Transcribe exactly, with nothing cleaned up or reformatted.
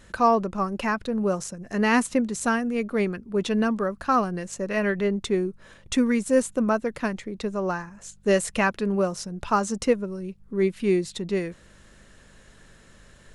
called upon Captain Wilson and asked him to sign the agreement which a number of colonists had entered into to resist the mother country to the last. This Captain Wilson positively refused to do.